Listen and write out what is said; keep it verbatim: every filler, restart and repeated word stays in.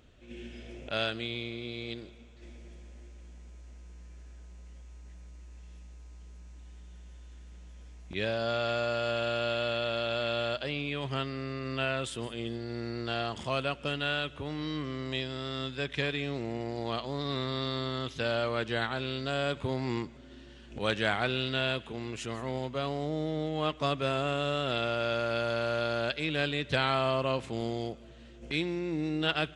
آمين. يا أيها الناس إنا خلقناكم من ذكر وأنثى وجعلناكم وجعلناكم شعوبا وقبائل لتعارفوا إن